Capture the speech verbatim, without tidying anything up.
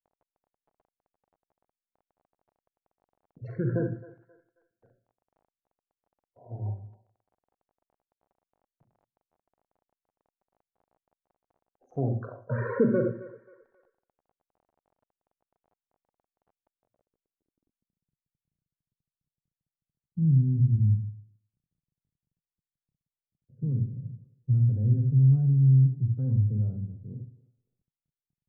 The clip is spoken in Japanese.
そうか。うんうんうん。そうですね。なんか大学の周りにいっぱいお店があるんですよ。